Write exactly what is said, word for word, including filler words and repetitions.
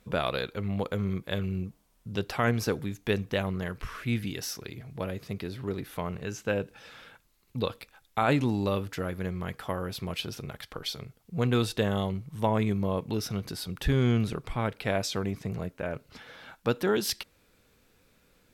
about it and and, and the times that we've been down there previously, what I think is really fun is that, look, I love driving in my car as much as the next person. Windows down, volume up, listening to some tunes or podcasts or anything like that. But there is